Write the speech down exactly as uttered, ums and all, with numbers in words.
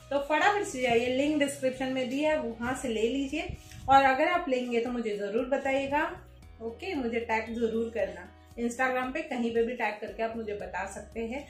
तो फटाफट से जाइए, लिंक डिस्क्रिप्शन में दिया है, वहां से ले लीजिए। और अगर आप लेंगे तो मुझे जरूर बताइएगा, ओके। मुझे टैग जरूर करना, इंस्टाग्राम पे कहीं पे भी टैग करके आप मुझे बता सकते हैं।